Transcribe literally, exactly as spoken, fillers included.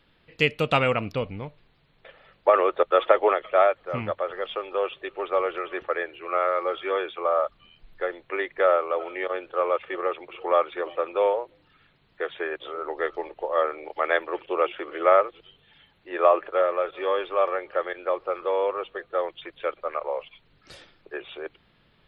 té tot a veure amb tot, no? Bueno, tot està connectat. El mm. que passa que són dos tipus de lesions diferents. Una lesió és la que implica la unió entre les fibres musculars i el tendó, que és el que anomenem ruptures fibrilars, i l'altra lesió és l'arrencament del tendó respecte a un si inserten a l'os. És,